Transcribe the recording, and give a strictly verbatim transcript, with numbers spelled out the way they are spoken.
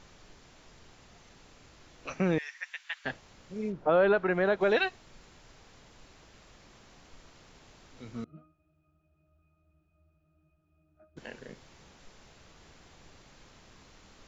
A ver, la primera, ¿cuál era? Ujú.